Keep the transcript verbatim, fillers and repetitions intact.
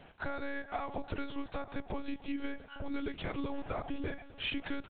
care a avut rezultate pozitive, unele chiar lăudabile, și cred